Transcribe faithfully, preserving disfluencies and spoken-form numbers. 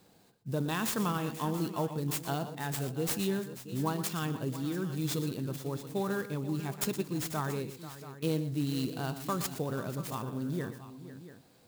The mastermind only opens up as of this year one time a year, usually in the fourth quarter, and we have typically started in the uh, first quarter of the following year.